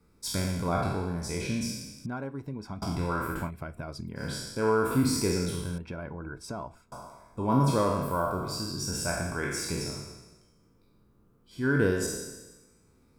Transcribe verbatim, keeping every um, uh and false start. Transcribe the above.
spanning galactic organizations, not everything was hunky-dory for twenty-five thousand years. There were a few schisms within the Jedi Order itself. The one that's relevant for our purposes is the Second Great Schism. Here it is.